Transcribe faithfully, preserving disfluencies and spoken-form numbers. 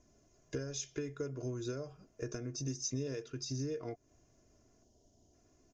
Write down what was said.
P H P Code Browser est un outil destiné à être utilisé en